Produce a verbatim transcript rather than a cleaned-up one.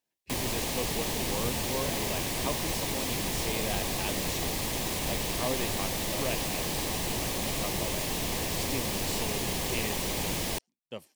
he just took what the words were and like, how can someone even say that as a soul? Like, how are they talking about right. it? They talk about like stealing the soul of kids, and the